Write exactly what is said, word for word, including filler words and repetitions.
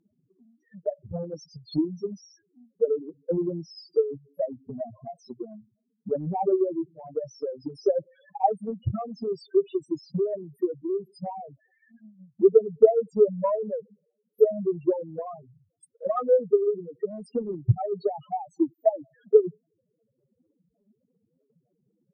that promise to Jesus, that it will always stir faith in our hearts again. No matter where we find ourselves. And so, as we come to the scriptures this morning for a brief time, we're going to go to a moment found in John one. And I'm really believing that God's going to encourage our hearts with faith.